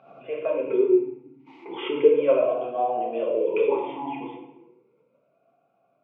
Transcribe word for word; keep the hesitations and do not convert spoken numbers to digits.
Très fameux peu pour soutenir l'amendement numéro trois cent soixante.